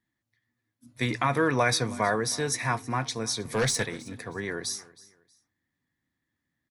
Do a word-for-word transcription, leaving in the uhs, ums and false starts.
The other lesser viruses have much less diversity in carriers.